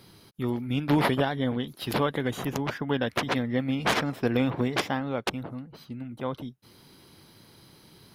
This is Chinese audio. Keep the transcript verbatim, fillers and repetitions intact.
有民族学家认为，起初这个习俗是为了提醒人们生死轮回、善恶平衡、喜怒交替。